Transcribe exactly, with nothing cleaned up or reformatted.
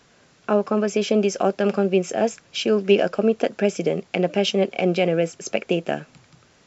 our conversation this autumn convinced us she will be A committed president and A passionate and generous spectator